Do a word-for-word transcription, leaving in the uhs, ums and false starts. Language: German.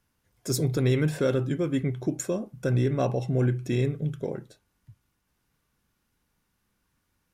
Das Unternehmen fördert überwiegend Kupfer, daneben aber auch Molybdän und Gold.